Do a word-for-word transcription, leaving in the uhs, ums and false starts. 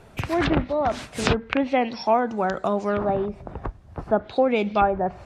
were developed to represent hardware overlays supported by the